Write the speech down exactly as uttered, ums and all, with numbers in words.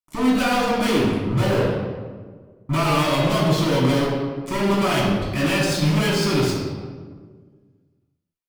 three thousand babies born about a month or so ago from the language, and that's U S citizen.